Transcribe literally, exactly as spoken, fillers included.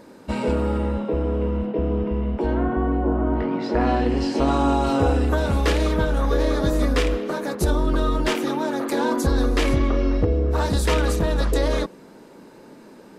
Satisfied. Run away, run away with you. Like I don't know nothing when I got to lose. I just wanna spend the day.